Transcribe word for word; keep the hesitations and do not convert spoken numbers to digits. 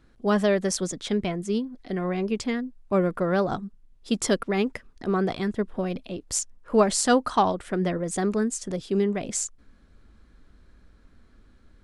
Whether this was a chimpanzee, an orangutan, or a gorilla, he took rank among the anthropoid apes, who are so called from their resemblance to the human race.